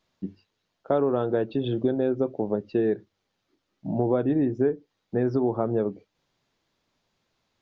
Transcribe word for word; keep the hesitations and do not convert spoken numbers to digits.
iki? Karuranga yakijijwe neza kuva kera, mubaririze neza ubuhamya bwe.